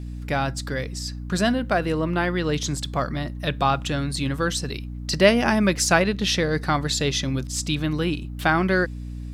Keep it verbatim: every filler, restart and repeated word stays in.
God's Grace, presented by the Alumni Relations Department at Bob Jones University. Today I am excited to share a conversation with Stephen Lee, founder